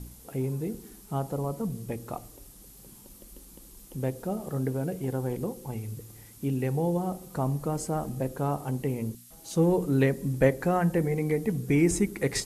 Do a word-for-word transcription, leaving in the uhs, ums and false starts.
అయింది. ఆ తర్వాత బెక్కా బెక్కా రెండు వేల ఇరవైలో అయింది. ఈ లెనోవో కంకాసా బెక్కా అంటే ఏంటి? సో లె బెక్కా అంటే మీనింగ్ ఏంటి? Basic X